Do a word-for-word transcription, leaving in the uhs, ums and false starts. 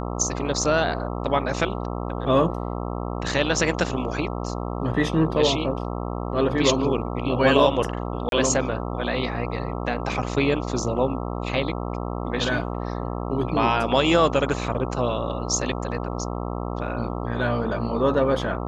السفينه نفسها طبعا قفل. تمام. اه تخيل نفسك انت في المحيط، مفيش نور طبعا ماشي، خالص، ولا في مفيش بقى نور مو- ولا موبايلات قمر ولا ولا م... سماء ولا اي حاجه، انت انت حرفيا في ظلام حالك. يا ماشي. لهوي، وبتموت. مع ميه درجه حرارتها سالب ثلاثة مثلا. ف م- يا لهوي، لا الموضوع ده بشع.